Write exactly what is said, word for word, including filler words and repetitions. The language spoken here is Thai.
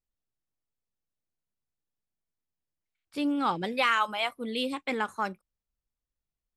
จริงเหรอมันยาวไหมอะคุณลี่ถ้าเป็นละคร